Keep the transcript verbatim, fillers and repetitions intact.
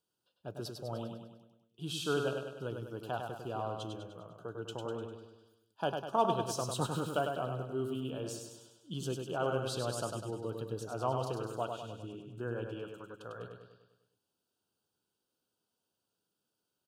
at this point. He's sure that like, the Catholic theology of uh, purgatory had probably had some sort of effect on the movie, as he's like, I would understand why some people would look at this as almost a reflection of the very idea of purgatory.